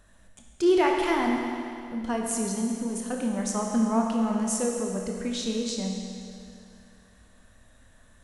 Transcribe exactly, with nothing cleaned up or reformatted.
"'Deed I can," replied Susan, who was hugging herself and rocking on the sofa with appreciation.